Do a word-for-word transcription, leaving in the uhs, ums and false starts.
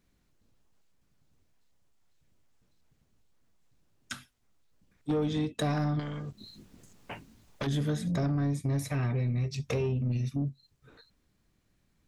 E hoje tá. Hoje você tá mais nessa área, né? De T I mesmo.